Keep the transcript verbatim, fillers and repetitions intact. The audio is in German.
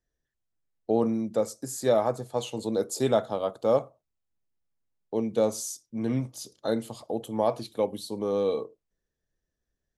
Und das ist ja hat ja fast schon so 'n Erzählercharakter. Und das nimmt einfach automatisch, glaube ich, so 'ne